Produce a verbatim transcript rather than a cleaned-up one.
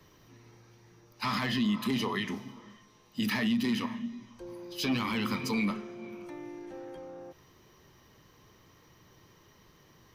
他还是以推手为主，以太极推手，身上还是很松的。